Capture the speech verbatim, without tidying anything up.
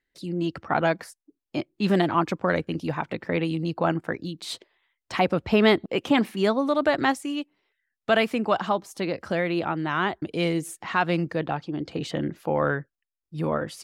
unique products. Even in Ontraport, I think you have to create a unique one for each type of payment. It can feel a little bit messy, but I think what helps to get clarity on that is having good documentation for your